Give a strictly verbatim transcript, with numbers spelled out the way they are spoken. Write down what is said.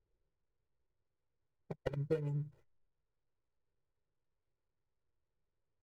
Aparentemente.